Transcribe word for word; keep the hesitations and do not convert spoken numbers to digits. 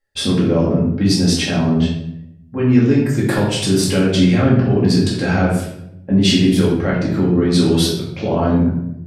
personal development, business challenge. When you link the culture to the strategy, how important is it to have initiatives or practical resource applying